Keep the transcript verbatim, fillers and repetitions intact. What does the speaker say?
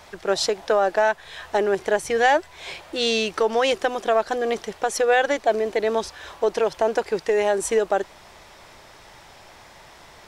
el proyecto acá a nuestra ciudad, y como hoy estamos trabajando en este espacio verde, también tenemos otros tantos que ustedes han sido parte